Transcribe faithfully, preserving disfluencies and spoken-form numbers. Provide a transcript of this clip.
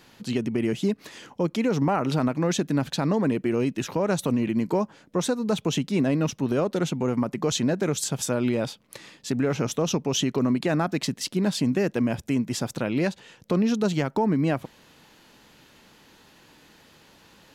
για την περιοχή, ο κύριος Μάρλς αναγνώρισε την αυξανόμενη επιρροή της χώρας στον Ειρηνικό, προσθέτοντας πως η Κίνα είναι ο σπουδαιότερος εμπορευματικός συνεταίρος της Αυστραλίας. Συμπλήρωσε ωστόσο πως η οικονομική ανάπτυξη της Κίνας συνδέεται με αυτήν της Αυστραλίας, τονίζοντας για ακόμη μία